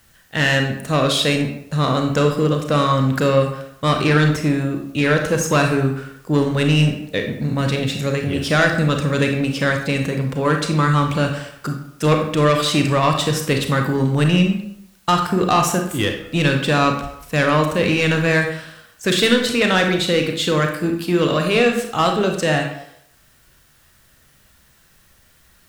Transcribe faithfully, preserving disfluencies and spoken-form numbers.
Um, tá sé tá an dóchúlacht an go má iarn tú iartas wahu go winning má déanaan siad rud ag mí ceart nó má tá rud ag mí ceart déanta ag an bórtaí mar hampla go dúireach siad ráiteas deit mar go winning acu asad you know job feralta í ana bhéir so sin an slí an aibrín sé go teoir ciúil ó thaobh aglah de